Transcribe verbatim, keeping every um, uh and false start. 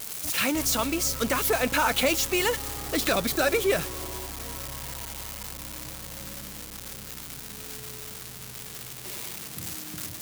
Keine Zombies? Und dafür ein paar Arcade-Spiele? Ich glaube, ich bleibe hier.